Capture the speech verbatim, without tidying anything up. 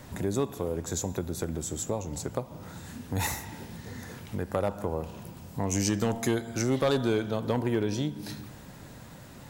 que les autres, à l'exception peut-être de celle de ce soir, je ne sais pas. Mais on n'est pas là pour en juger. Donc, euh, je vais vous parler d'embryologie.